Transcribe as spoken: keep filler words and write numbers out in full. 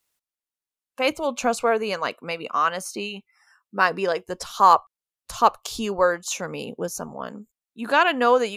faithful, trustworthy, and like maybe honesty might be like the top top keywords for me with someone. You got to know that you